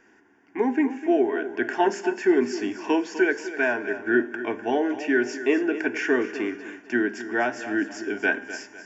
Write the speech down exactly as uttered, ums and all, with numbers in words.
Moving forward, the constituency hopes to expand the group of volunteers in the patrol team through its grassroots events.